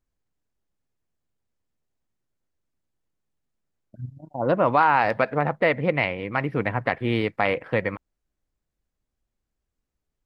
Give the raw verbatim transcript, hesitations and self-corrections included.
อ๋อแล้วแบบว่าประประทับใจประเทศไหนมากที่สุดนะครับจากที่ไปเคยไปมา